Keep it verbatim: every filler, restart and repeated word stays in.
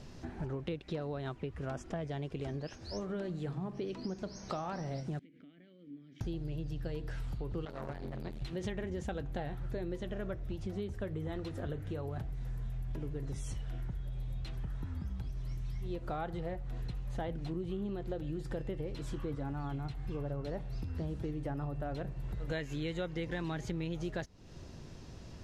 Rotate किया हुआ यहाँ पे एक रास्ता है जाने के लिए अंदर, और यहाँ पे एक मतलब कार है, यहाँ पे कार है और महर्षि मेही जी का एक फोटो लगा हुआ है अंदर में। एम्बेसडर जैसा लगता है, तो एम्बेसडर है बट पीछे से इसका डिज़ाइन कुछ अलग किया हुआ है। Look at this. ये कार जो है शायद गुरुजी ही मतलब यूज़ करते थे, इसी पे जाना आना वगैरह वगैरह, कहीं पे भी जाना होता अगर। तो गाइस ये जो आप देख रहे हैं महर्षि मेही जी का